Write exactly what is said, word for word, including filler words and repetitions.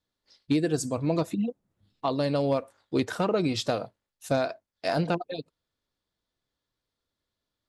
يدرس برمجة فيها الله ينوّر، ويتخرّج يشتغل، فأنت رأيك